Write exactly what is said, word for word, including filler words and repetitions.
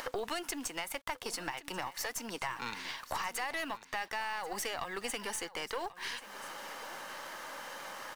오 분쯤 지나 세탁해준 말끔히 없어집니다. 음. 과자를 먹다가 옷에 얼룩이 생겼을 때도